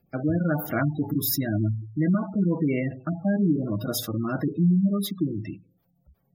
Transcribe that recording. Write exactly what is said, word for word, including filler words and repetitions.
La guerra franco-prussiana. Le mappe europee apparirono trasformate in numerosi punti.